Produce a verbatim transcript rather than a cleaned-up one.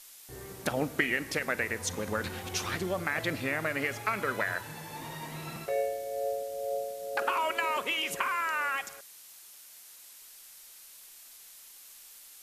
Don't be intimidated, Squidward. Try to imagine him in his underwear. Oh no, he's hot!